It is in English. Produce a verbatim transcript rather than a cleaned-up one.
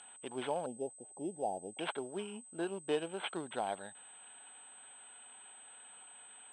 It was only just a screwdriver, just a wee little bit of a screwdriver.